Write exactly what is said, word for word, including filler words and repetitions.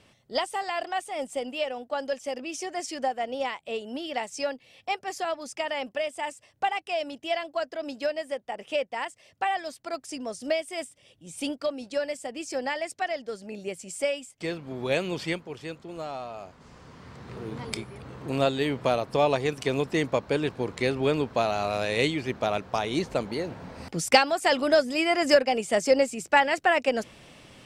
Las alarmas se encendieron cuando el Servicio de Ciudadanía e Inmigración empezó a buscar a empresas para que emitieran cuatro millones de tarjetas para los próximos meses y cinco millones adicionales para el dos mil dieciséis. Que es bueno, cien por ciento una, una ley para toda la gente que no tiene papeles, porque es bueno para ellos y para el país también. Buscamos a algunos líderes de organizaciones hispanas para que nos